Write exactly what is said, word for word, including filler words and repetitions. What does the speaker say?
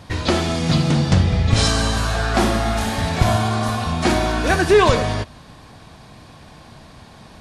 We have a ceiling.